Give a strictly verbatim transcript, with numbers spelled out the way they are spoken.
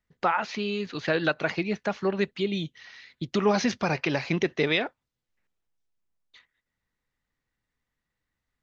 pases, o sea, la tragedia está a flor de piel y, y tú lo haces para que la gente te vea.